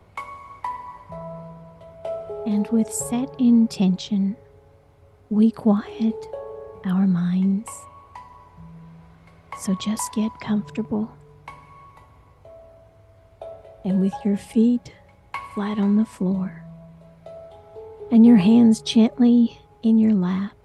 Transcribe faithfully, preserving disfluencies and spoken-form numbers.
And with set intention, we quiet our minds. So just get comfortable. And with your feet flat on the floor and your hands gently in your lap,